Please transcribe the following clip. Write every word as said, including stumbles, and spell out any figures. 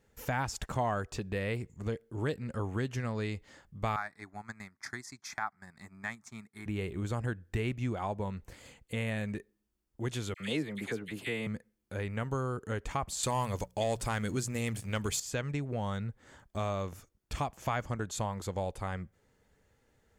Fast Car Today, written originally by a woman named Tracy Chapman in nineteen eighty-eight. It was on her debut album, and which is amazing because it became a number a top song of all time. It was named number seventy-one of top five hundred songs of all time